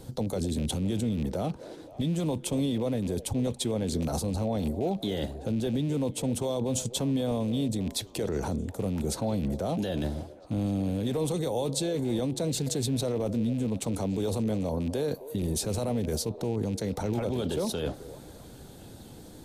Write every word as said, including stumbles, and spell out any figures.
활동까지 지금 전개 중입니다. 민주노총이 이번에 이제 총력 지원에 지금 나선 상황이고, 예. 현재 민주노총 조합원 수천 명이 지금 집결을 한 그런 그 상황입니다. 네네. 음, 이런 속에 어제 그 영장 실질 심사를 받은 민주노총 간부 여섯 명 가운데 이 세 사람에 대해서 또 영장이 발부가, 발부가 됐죠. 됐어요.